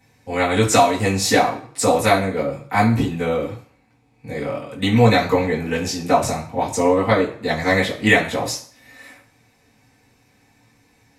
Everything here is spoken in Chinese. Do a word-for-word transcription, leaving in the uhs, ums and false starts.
我们两个就找一天下午，走在那个安平的那个林默娘公园的人行道上，哇，走了快两三个小一两个小时。